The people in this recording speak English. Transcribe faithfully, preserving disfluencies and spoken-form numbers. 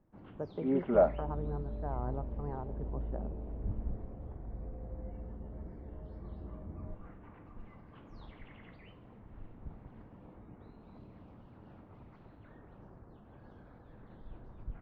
But thank you so much for having me on the show. I love coming on other people's shows.